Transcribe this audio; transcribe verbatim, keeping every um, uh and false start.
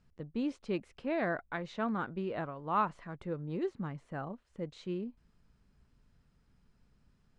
"The beast takes care I shall not be at a loss how to amuse myself," said she.